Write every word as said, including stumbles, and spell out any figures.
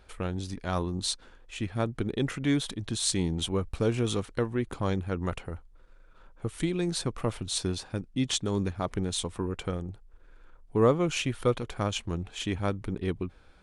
friends, the Allens, she had been introduced into scenes where pleasures of every kind had met her. Her feelings, her preferences, had each known the happiness of a return. Wherever she felt attachment, she had been able